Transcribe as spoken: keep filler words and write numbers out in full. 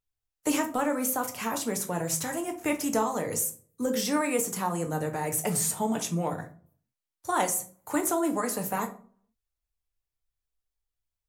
They have buttery soft cashmere sweaters starting at fifty dollars, luxurious Italian leather bags, and so much more. Plus, Quince only works with fact...